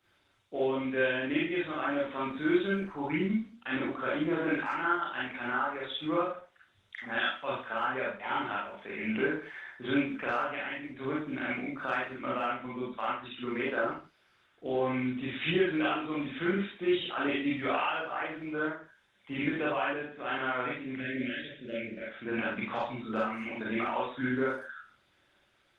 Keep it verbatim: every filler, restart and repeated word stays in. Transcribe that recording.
Und äh, neben mir ist noch eine Französin, Corinne, eine Ukrainerin, Anna, ein Kanadier, Stuart, ein Australier, Bernhard auf der Insel. Wir sind gerade die einzigen Touristen in einem Umkreis, würde man sagen, von so zwanzig Kilometern. Und die vier sind alle so um die fünfzig, alle Individualreisende, die mittlerweile zu einer richtigen Gemeinschaft zusammengewachsen sind. Also die kochen zusammen, unternehmen Ausflüge.